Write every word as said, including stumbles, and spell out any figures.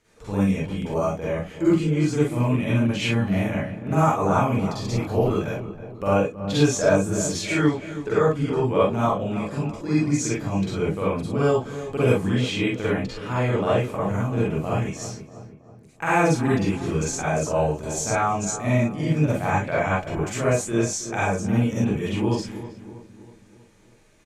Plenty of people out there who can use their phone in a mature manner, not allowing it to take hold of them. But just as this is true, there are people who have not only completely succumbed to their phone's will, but have reshaped their entire life around their device. As ridiculous as all of this sounds, and even the fact I have to address this as many individuals